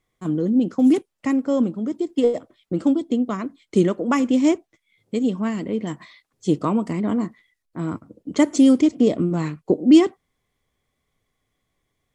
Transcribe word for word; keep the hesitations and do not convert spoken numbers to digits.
làm lớn mình không biết căn cơ, mình không biết tiết kiệm, mình không biết tính toán thì nó cũng bay đi hết. Thế thì Hoa ở đây là chỉ có một cái đó là uh, chắt chiu tiết kiệm và cũng biết